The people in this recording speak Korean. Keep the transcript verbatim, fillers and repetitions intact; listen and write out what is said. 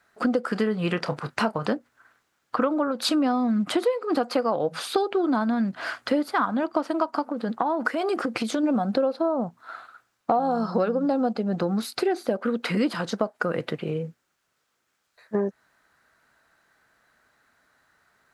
근데 그들은 일을 더 못하거든? 그런 걸로 치면 '최저임금 자체가 없어도 나는 되지 않을까.' 생각하거든. 아 괜히 그 기준을 만들어서 아 아. 월급날만 되면 너무 스트레스야. 그리고 되게 자주 바뀌어 애들이. 그